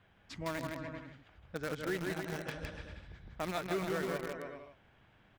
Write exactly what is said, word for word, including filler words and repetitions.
this morning as I was reading that. I'm not doing very well.